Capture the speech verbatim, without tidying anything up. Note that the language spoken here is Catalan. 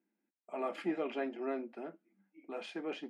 A la fi dels anys noranta, les seves